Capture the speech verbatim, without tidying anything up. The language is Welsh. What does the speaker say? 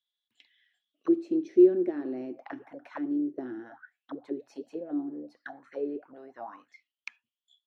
Wyt ti'n trio'n galed ac yn canu'n dda, ond dwyt ti dim ond am ddeg mlwydd oed.